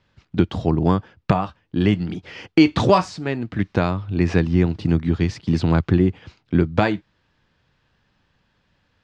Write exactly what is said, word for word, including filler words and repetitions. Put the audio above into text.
de trop loin par l'ennemi. Et trois semaines plus tard, les Alliés ont inauguré ce qu'ils ont appelé le bypass